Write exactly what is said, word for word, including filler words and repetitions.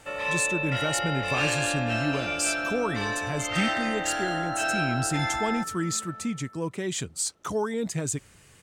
Registered investment advisors in the U S, Corient has deeply experienced teams in twenty-three strategic locations. Corient has